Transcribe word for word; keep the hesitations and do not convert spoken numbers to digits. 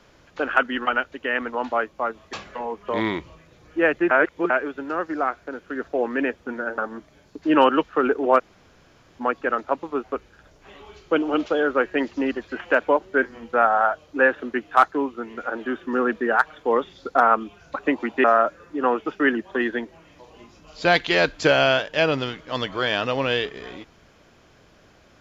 than had we run out the game and won by five or six goals. So, mm. yeah, it, did, uh, it was a nervy last kind of three or four minutes, and um, you know, it looked for a little while might get on top of us, but when when players I think needed to step up and uh, lay some big tackles and, and do some really big acts for us, um, I think we did. Uh, you know, it was just really pleasing. Zach, at uh, out on the on the ground, I want to